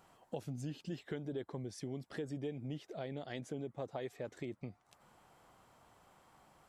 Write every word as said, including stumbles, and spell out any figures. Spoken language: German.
Offensichtlich könnte der Kommissionspräsident nicht eine einzelne Partei vertreten.